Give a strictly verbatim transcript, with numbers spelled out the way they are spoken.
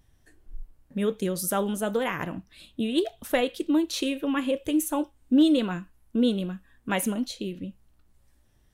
Meu Deus, os alunos adoraram. E foi aí que mantive uma retenção mínima, mínima, mas mantive.